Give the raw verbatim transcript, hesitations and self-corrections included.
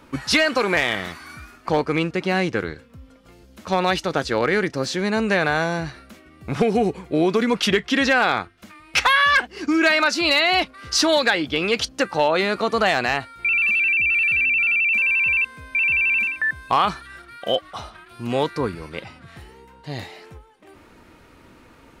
ジェントルメン、国民的アイドル。この人たち俺より年上なんだよな。おお、踊りもキレッキレじゃん。かあ、羨ましいね。生涯現役ってこういうことだよね。あ、お、元嫁。へえ。